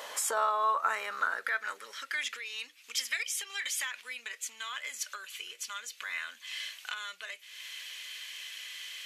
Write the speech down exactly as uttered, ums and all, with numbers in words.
So I am uh, grabbing a little Hooker's Green, which is very similar to Sap Green, but it's not as earthy, it's not as brown. Um, but I